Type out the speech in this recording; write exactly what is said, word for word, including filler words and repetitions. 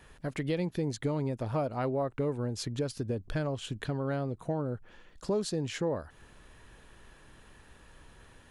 After getting things going at the hut, I walked over and suggested that Pennell should come around the corner close inshore.